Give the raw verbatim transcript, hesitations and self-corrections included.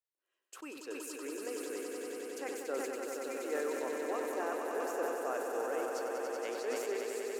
Tweet at Screen Lately. Text us in the studio on WhatsApp oh seven five four eight, eight oh six